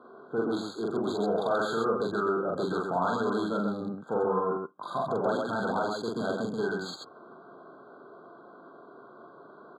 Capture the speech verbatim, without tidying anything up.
If it was, if it was a little harsher, a bigger, a bigger fine, or even for the right kind of high sticking, I think there's